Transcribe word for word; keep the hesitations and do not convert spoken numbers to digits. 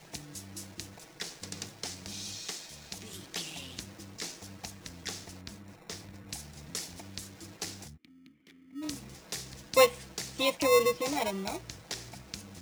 Pues, si es que evolucionaron, ¿no?